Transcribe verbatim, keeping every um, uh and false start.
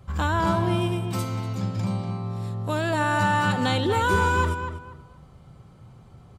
Awit, wala na